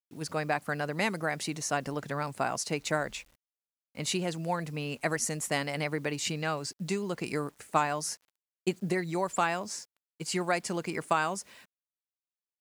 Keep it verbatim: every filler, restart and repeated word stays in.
was going back for another mammogram, she decided to look at her own files, take charge. And she has warned me ever since then, and everybody she knows, do look at your files. It, they're your files. It's your right to look at your files.